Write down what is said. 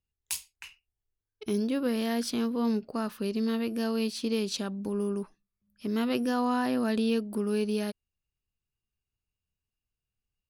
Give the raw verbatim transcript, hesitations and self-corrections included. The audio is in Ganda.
Enjuba eya kyenvu omukwafu eri mabega w'ekire ekya bbululu. Emabega waayo waliyo eggulu erya